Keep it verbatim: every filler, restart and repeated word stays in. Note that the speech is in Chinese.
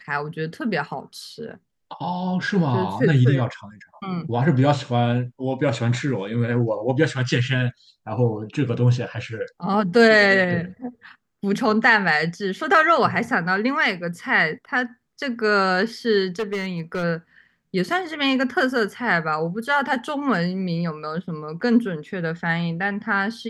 排，我觉得特别好吃，哦，是就是吗？那一定要脆脆的。尝一尝。嗯，我还是比较喜欢，我比较喜欢吃肉，因为我我比较喜欢健身，然后这个东西还是哦，这个对对，对，补充蛋白质。说到肉，我还想到另外一个菜，它这个是这边一个，也算是这边一个特色菜吧。我不知道它中文名有没有什么更准确的翻译，但它是